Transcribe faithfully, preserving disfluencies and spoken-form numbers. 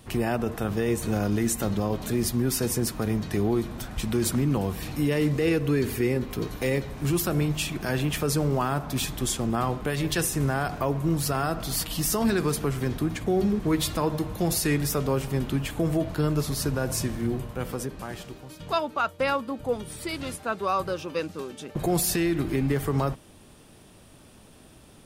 criada através da Lei Estadual três mil setecentos e quarenta e oito de dois mil e nove. E a ideia do evento é justamente a gente fazer um ato institucional para a gente assinar alguns atos que são relevantes para a juventude, como o edital do Conselho Estadual de Juventude, convocando a sociedade civil para fazer parte do Conselho. Qual o papel do Conselho Estadual da Juventude? O Conselho ele é formado